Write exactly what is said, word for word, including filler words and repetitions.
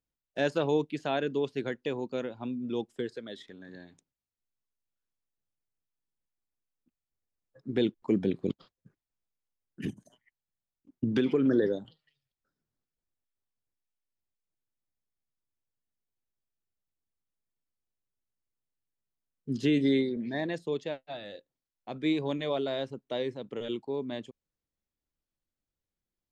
ऐसा हो कि सारे दोस्त इकट्ठे होकर हम लोग फिर से मैच खेलने जाएं। बिल्कुल बिल्कुल। बिल्कुल मिलेगा। जी जी, मैंने सोचा है। अभी होने वाला है सत्ताईस अप्रैल को मैच।